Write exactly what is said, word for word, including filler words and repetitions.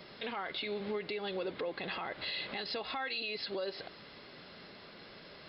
heart. You were dealing with a broken heart. And so Heart East was